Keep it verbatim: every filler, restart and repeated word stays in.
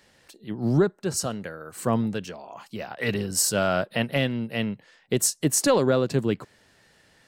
ripped asunder from the jaw. Yeah, it is. Uh, and, and, and it's, it's still a relatively